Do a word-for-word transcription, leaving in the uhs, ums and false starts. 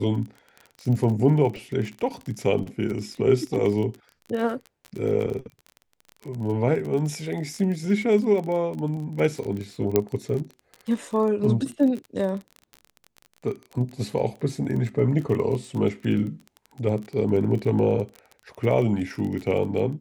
so ein, sind vom Wunder, ob es vielleicht doch die Zahnfee ist, weißt du? Also, Ja. äh, man, wei- man ist sich eigentlich ziemlich sicher so, aber man weiß auch nicht so hundert Prozent. Ja, voll. Und so ein Und, bisschen, ja. da- und das war auch ein bisschen ähnlich beim Nikolaus. Zum Beispiel, da hat äh, meine Mutter mal Schokolade in die Schuhe getan dann.